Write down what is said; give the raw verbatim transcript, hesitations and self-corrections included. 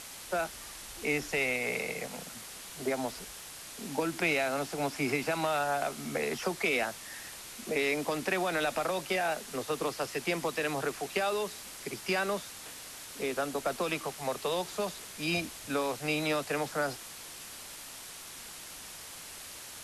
es, eh, digamos, golpea, no sé cómo si se llama, eh, choquea. Eh, encontré, bueno, en la parroquia, nosotros hace tiempo tenemos refugiados cristianos, eh, tanto católicos como ortodoxos, y los niños tenemos una